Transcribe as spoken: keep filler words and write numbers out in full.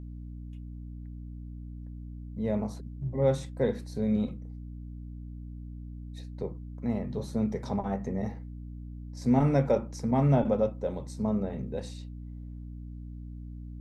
いや、まあ、そこれはしっかり普通に、ちょっとね、ドスンって構えてね。つまんなか、つまんない場だったらもうつまんないんだし。